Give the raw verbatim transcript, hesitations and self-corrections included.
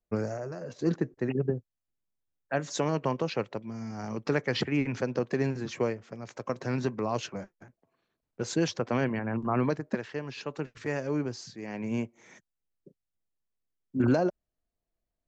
لا لا، أسئلة التاريخ ده ألف وتسعمية وتمنتاشر. طب ما قلت لك عشرين، فأنت قلت لي انزل شوية، فأنا افتكرت هننزل بالعشرة يعني. بس قشطة تمام، يعني المعلومات التاريخية مش شاطر فيها قوي، بس يعني إيه. لا لا،